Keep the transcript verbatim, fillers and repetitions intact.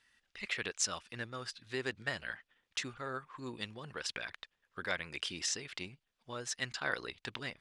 pictured itself in a most vivid manner to her who, in one respect, regarding the key's safety, was entirely to blame.